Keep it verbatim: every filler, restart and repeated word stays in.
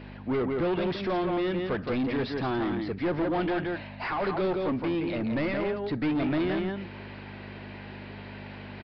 We're building strong men for dangerous times. Have you ever wondered how to go from being a male to being a man?